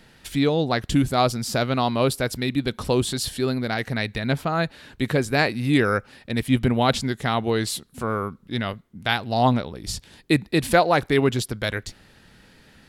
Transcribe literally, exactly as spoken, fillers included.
feel like two thousand seven almost. That's maybe the closest feeling that I can identify, because that year, and if you've been watching the Cowboys for, you know, that long at least, it, it felt like they were just a better team.